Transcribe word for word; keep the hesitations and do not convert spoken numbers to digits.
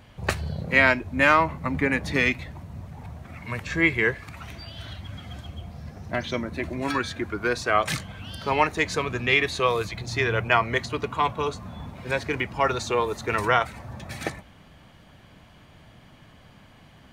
And now I'm going to take my tree here. Actually, I'm going to take one more scoop of this out. So I want to take some of the native soil, as you can see, that I've now mixed with the compost, and that's going to be part of the soil that's going to rest.